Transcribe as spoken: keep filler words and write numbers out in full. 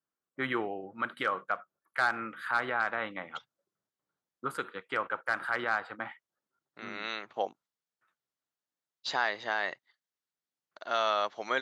อยู่ๆมันเกี่ยวกับการค้ายาได้ยังไงครับรู้สึกจะเกี่ยวกับการค้ายาใช่ไหมอืมผมใช่ใช่เอ่อผมไม่